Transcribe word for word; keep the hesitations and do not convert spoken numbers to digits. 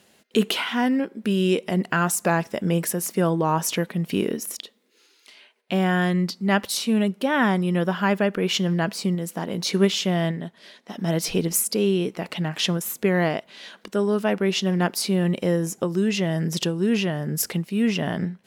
it can be an aspect that makes us feel lost or confused. And Neptune, again, you know, the high vibration of Neptune is that intuition, that meditative state, that connection with spirit. But the low vibration of Neptune is illusions, delusions, confusion.